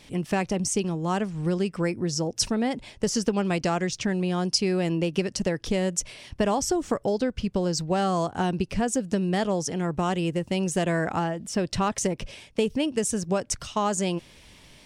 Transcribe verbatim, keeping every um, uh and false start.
In fact, I'm seeing a lot of really great results from it. This is the one my daughters turned me on to, and they give it to their kids, but also for older people as well. Um, because of the metals in our body, the things that are uh, so toxic, they think this is what's causing